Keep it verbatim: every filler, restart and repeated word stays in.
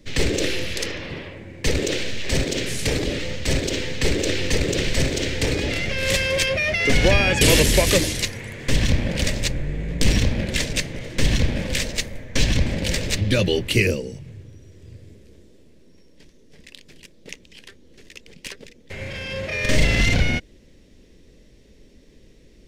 Surprise, motherfucker! Double kill.